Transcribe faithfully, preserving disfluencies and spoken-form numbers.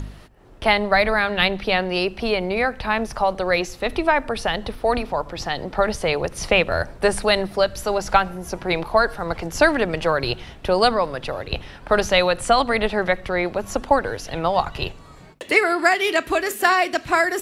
Ken, right around nine p m the A P and New York Times called the race fifty-five percent to forty-four percent in Protasiewicz's favor. This win flips the Wisconsin Supreme Court from a conservative majority to a liberal majority. Protasiewicz celebrated her victory with supporters in Milwaukee. They were ready to put aside the partisan